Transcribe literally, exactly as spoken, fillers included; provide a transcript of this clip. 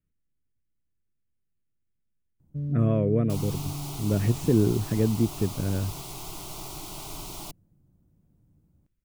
اه وانا برضه بحس الحاجات دي بتبقى